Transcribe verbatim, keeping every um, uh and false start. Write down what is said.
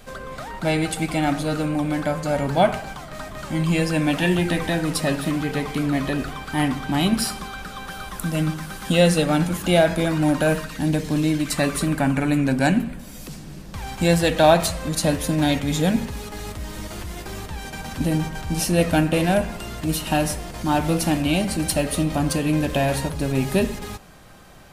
by which we can observe the movement of the robot. And here's a metal detector which helps in detecting metal and mines. Then here's a one hundred fifty R P M motor and a pulley which helps in controlling the gun. Here's a torch which helps in night vision. Then this is a container which has marbles and nails which helps in puncturing the tires of the vehicle.